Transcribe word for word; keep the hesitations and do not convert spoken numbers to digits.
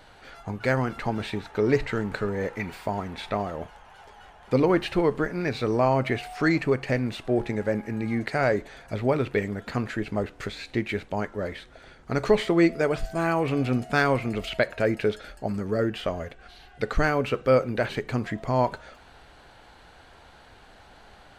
on Geraint Thomas's glittering career in fine style. The Lloyd's Tour of Britain is the largest free-to-attend sporting event in the U K, as well as being the country's most prestigious bike race. And across the week there were thousands and thousands of spectators on the roadside. The crowds at Burton Dasset Country Park